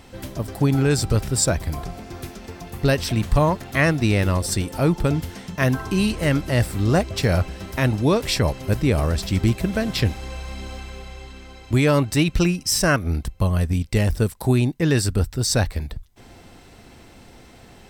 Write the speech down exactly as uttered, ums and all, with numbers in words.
of Queen Elizabeth the Second. Bletchley Park and the N R C Open, and E M F lecture and workshop at the R S G B convention. We are deeply saddened by the death of Queen Elizabeth the Second.